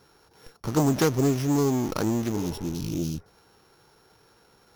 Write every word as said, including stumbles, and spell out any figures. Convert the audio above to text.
가끔 문자 보내주시는 아닌지 모르겠습니다.